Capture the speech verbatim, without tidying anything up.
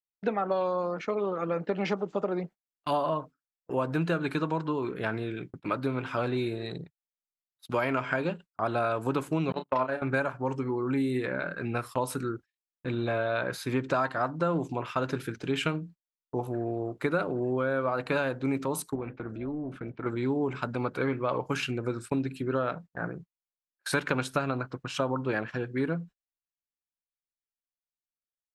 قدم على شغل على انترنشيب الفترة دي. اه اه وقدمت قبل كده برضو، يعني كنت مقدم من حوالي اسبوعين او حاجه على فودافون، ردوا عليا امبارح برضو بيقولوا لي آه، ان خلاص السي في بتاعك عدى وفي مرحله الفلتريشن وكده، وبعد كده هيدوني تاسك وانترفيو، وفي انترفيو لحد ما اتقبل بقى واخش. ان فودافون دي كبيره يعني، شركه مش سهله انك تخشها برضو، يعني حاجه كبيره.